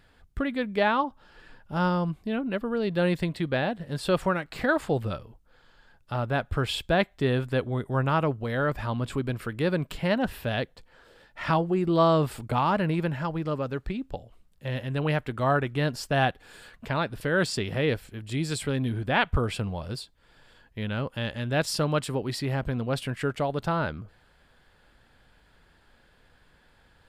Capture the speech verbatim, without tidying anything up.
pretty good gal. Um, you know, never really done anything too bad. And so if we're not careful, though, uh, that perspective that we're, we're not aware of how much we've been forgiven can affect how we love God and even how we love other people. And, and then we have to guard against that, kind of like the Pharisee. Hey, if, if Jesus really knew who that person was, you know, and, and that's so much of what we see happening in the Western church all the time.